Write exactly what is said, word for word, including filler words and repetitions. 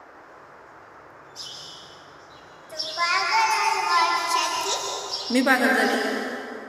मी पागल झाली.